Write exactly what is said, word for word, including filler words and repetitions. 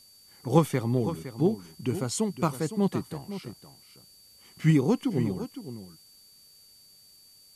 Refermons le pot de façon parfaitement étanche. Puis retournons-le.